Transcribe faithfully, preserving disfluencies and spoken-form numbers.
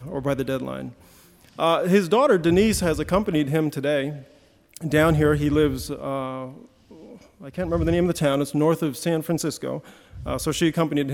or by the deadline. Uh, his daughter, Denise, has accompanied him today. Down here, he lives, uh, I can't remember the name of the town, it's north of San Francisco. Uh, so she accompanied